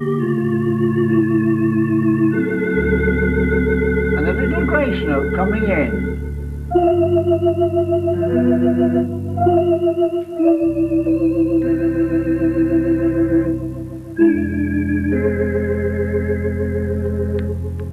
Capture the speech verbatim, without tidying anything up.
And a little grace note coming in.